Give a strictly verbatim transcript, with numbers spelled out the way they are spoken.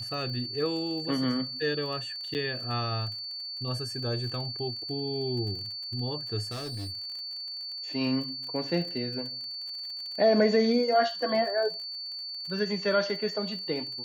sabe? Eu vou ser Uhum. sincero, eu acho que a nossa cidade tá um pouco morta, sabe? Sim, com certeza. É, mas aí eu acho que também, é, pra ser sincero, eu acho que é questão de tempo.